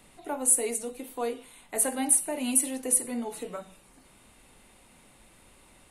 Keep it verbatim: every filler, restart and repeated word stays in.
para vocês do que foi essa grande experiência de ter sido em Nufba.